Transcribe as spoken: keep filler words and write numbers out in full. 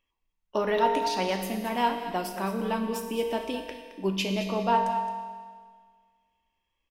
Horregatik saiatzen gara dauzkagun lan guztietatik gutxieneko bat